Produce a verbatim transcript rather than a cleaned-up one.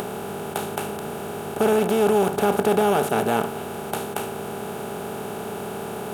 farar gero ta fi ta dawa tsada